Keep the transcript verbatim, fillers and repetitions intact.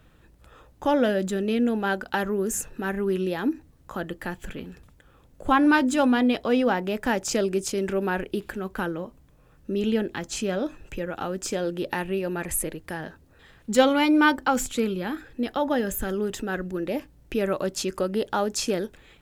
koloyo joneno mag arus mar William kod Catherine. Kwan mar joma ne oywage kaachiel gi chenro mar ik nokalo milion achiel piero auchiel gi ariyo mar sirikal. Jolweny mag Australia ne ogoyo salut mar bunde piero ochiko gi auchiel